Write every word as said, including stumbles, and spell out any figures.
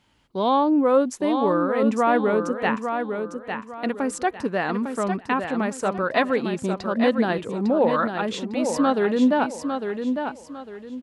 Long roads they Long were, roads and dry roads at that. Dry roads at that. And if I stuck to them from after my supper every evening till midnight or more, I should be smothered in dust.